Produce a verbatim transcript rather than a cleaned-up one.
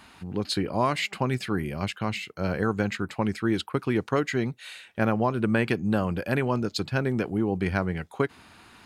let's see, Osh twenty-three, Oshkosh uh, AirVenture twenty-three is quickly approaching, and I wanted to make it known to anyone that's attending that we will be having a quick